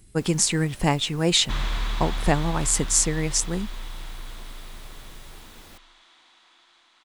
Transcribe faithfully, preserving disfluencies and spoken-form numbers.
against your infatuation, old fellow, I said seriously.